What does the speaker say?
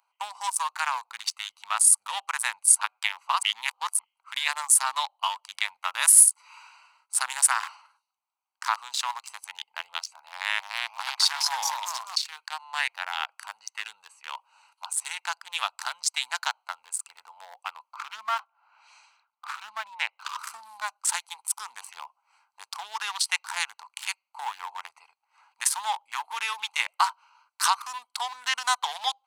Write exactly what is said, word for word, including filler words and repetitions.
本放送からお送りしていきます Go プレゼンツ発見ファーストインゲッツフリーアナウンサーの青木源太です。さあ皆さん、花粉症の季節になりましたね。私はもういちしゅうかんまえから感じてるんですよ。まあ、正確には感じていなかったんですけれども、あの車車にね花粉が最近つくんですよ。で遠出をして帰ると結構汚れてる。でその汚れを見て、あ、花粉飛んでるなと思っ